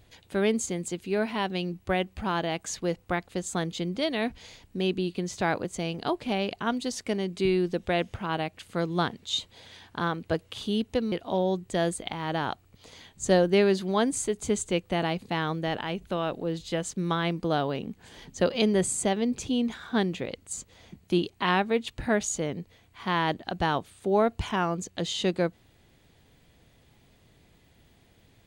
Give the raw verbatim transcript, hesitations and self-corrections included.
For instance, if you're having bread products with breakfast, lunch, and dinner, maybe you can start with saying, okay, I'm just going to do the bread product for lunch. Um, but keep in mind, it all does add up. So there was one statistic that I found that I thought was just mind-blowing. So in the seventeen hundreds, the average person had about four pounds of sugar